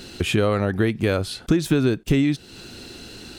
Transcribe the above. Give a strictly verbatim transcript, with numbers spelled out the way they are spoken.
show and our great guests, please visit K U